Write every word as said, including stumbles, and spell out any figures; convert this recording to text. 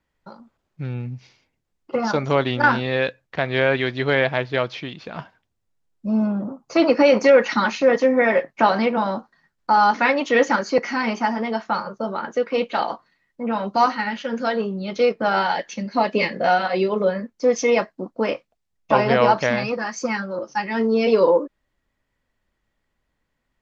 嗯，这样子。圣托里那尼感觉有机会还是要去一下。嗯，其实你可以就是尝试，就是找那种，呃，反正你只是想去看一下它那个房子嘛，就可以找那种包含圣托里尼这个停靠点的游轮，就是其实也不贵，找一 OK 个比较便 OK，宜的线路，反正你也有